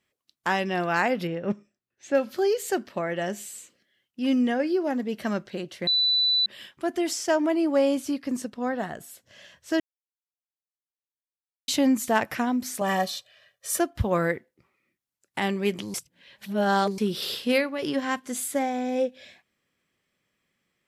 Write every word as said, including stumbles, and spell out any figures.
I know I do. So please support us. You know you want to become a Patreon, but there's so many ways you can support us. So donations.com slash support, and we'd love to hear what you have to say